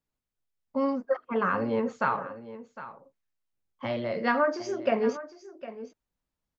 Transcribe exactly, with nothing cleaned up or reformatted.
工资还拿的有点少，太累。然后就是感觉